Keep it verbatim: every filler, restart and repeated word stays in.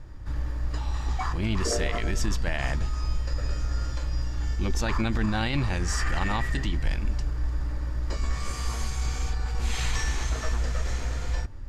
We need to say this is bad. Looks like number nine has gone off the deep end.